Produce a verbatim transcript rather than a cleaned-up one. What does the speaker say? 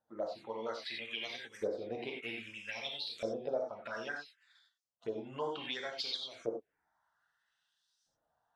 la psicóloga sí nos dio la recomendación de que elimináramos totalmente las pantallas, que él no tuviera acceso a las